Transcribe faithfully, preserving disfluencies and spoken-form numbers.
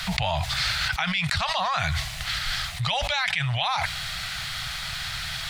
football. I mean, come on. Go back and watch.